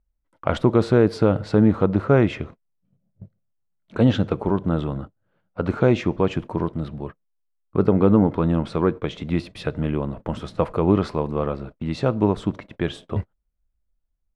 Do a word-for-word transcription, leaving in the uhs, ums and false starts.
А что касается самих отдыхающих, конечно, это курортная зона. Отдыхающие уплачивают курортный сбор. В этом году мы планируем собрать почти двести пятьдесят миллионов, потому что ставка выросла в два раза. пятьдесят было в сутки, теперь сто.